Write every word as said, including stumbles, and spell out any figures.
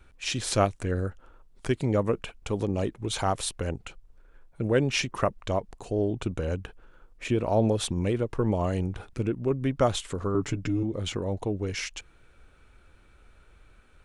She sat there, thinking of it till the night was half spent, and when she crept up cold to bed, she had almost made up her mind that it would be best for her to do as her uncle wished.